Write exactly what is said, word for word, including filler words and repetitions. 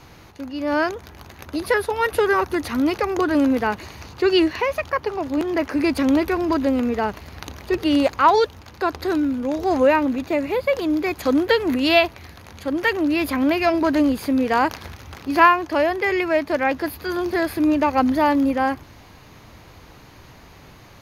여기는 인천 송원초등학교 장례경보등입니다. 저기 회색 같은 거 보이는데 그게 장례경보등입니다. 저기 아웃 같은 로고 모양 밑에 회색이 있는데 전등 위에 전등 위에 장례경보등이 있습니다. 이상 더현대 엘리베이터 라이크 스튜던트였습니다. 감사합니다.